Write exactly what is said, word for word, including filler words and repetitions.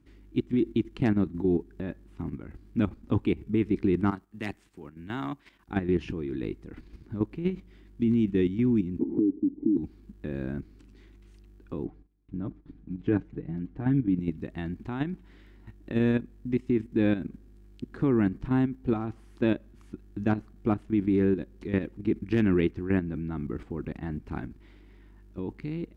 it will, it cannot go uh, somewhere. No, okay, basically not. That's for now. I will show you later. Okay, we need a U in thirty-two. Uh, oh, nope, just the end time. We need the end time. Uh, this is the current time plus uh, that plus we will uh, get, generate a random number for the end time. Okay,